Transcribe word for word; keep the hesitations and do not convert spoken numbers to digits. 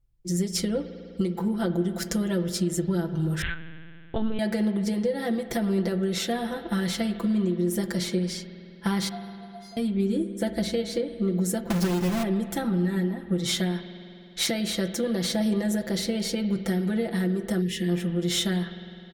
Zekiro niguhuha guri kutoora bukiizi bwa bumosho. Omuyaga nigugyendera aha mita mwenda buri shaaha aha shaaha ikumi n'ibiri z'akasheeshe. Aha shaaha ibiri z'akasheeshe niguza kugyendera aha mita munaana buri shaaha. Shaaha ishatu na shaaha ina z'akasheeshe gutambure aha mita mushanju buri shaaha.